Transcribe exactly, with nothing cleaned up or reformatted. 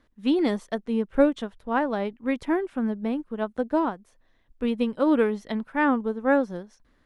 Venus, at the approach of twilight, returned from the banquet of the gods, breathing odors and crowned with roses.